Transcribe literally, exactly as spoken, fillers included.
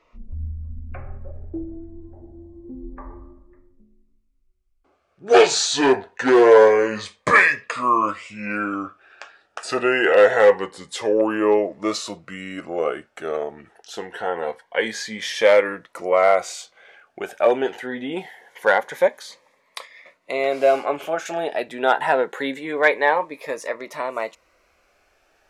What's up guys, Baker here. Today I have a tutorial. This will be like um, some kind of icy shattered glass with Element three D for After Effects. And um, unfortunately I do not have a preview right now because every time I